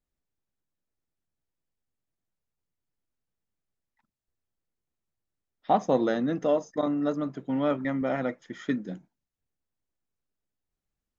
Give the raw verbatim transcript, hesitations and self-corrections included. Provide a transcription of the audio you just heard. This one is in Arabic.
حصل، لان انت اصلا لازم تكون واقف جنب اهلك في الشده.